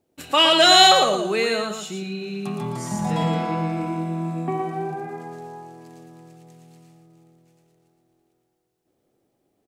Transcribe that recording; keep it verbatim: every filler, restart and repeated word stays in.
Follow, will she stay?